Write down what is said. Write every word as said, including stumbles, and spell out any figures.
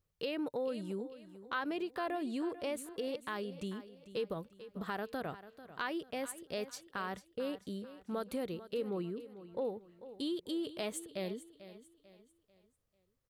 M O you, ଆମେରିକାର U S A I D ଏବଂ ଭାରତର ଆଇ ଏସ୍ ଏଚ୍ ଆର୍ ଏ ଇ ମଧ୍ୟରେ M O you O E E S L